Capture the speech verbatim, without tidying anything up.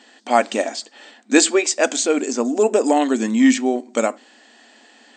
podcast. This week's episode is a little bit longer than usual, but I